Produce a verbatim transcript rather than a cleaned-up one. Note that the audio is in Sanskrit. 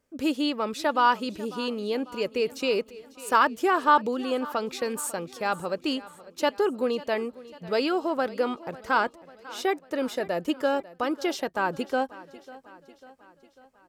भिः वंशवाहिभिः नियन्त्र्यते चेत् साध्याः बूलियन् फङ्क्षन्स् सङ्ख्या भवति चतुर्गुणितण् द्वयोः वर्गम् अर्थात् षट्त्रिंशदधिक पञ्चशताधिक